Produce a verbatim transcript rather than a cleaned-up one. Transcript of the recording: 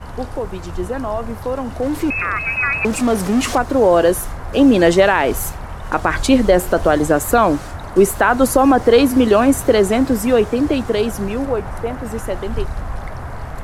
por covid dezenove foram confirmadas nas últimas vinte e quatro horas em Minas Gerais. A partir desta atualização, o estado soma três milhões trezentos e oitenta e três mil oitocentos e setenta e